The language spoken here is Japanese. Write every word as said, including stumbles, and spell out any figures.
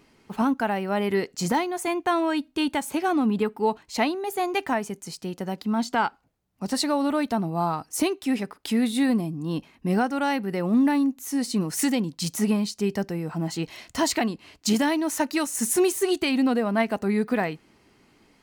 ファンから言われる時代の先端を言っていたセガの魅力を社員目線で解説していただきました。私が驚いたのはせんきゅうひゃくきゅうじゅうねんにメガドライブでオンライン通信をすでに実現していたという話。確かに時代の先を進みすぎているのではないかというくらい。